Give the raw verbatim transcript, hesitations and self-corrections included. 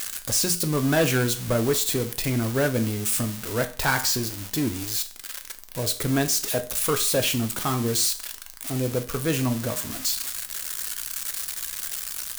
a system of measures by which to obtain a revenue from direct taxes and duties, was commenced at the first session of Congress under the Provisional Government.